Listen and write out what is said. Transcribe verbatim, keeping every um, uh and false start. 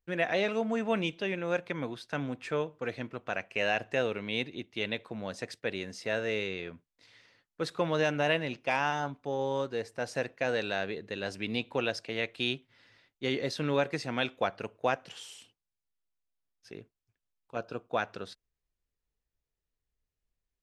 Mira, hay algo muy bonito y un lugar que me gusta mucho, por ejemplo, para quedarte a dormir y tiene como esa experiencia de, pues como de andar en el campo, de estar cerca de la, vi- de las vinícolas que hay aquí. Y hay- es un lugar que se llama el Cuatro Cuatros, ¿sí? Cuatro Cuatros.